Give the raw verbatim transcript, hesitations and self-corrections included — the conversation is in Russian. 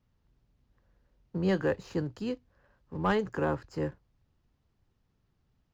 мега щенки в майнкрафте